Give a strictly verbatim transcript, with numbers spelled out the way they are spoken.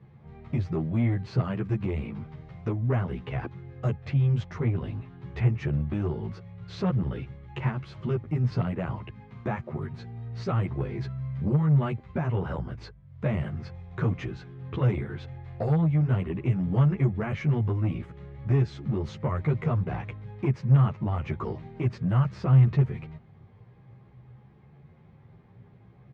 is the weird side of the game. The rally cap. A team's trailing. Tension builds. Suddenly, caps flip inside out, backwards, sideways, worn like battle helmets. Fans, coaches, players, all united in one irrational belief. This will spark a comeback. It's not logical. It's not scientific.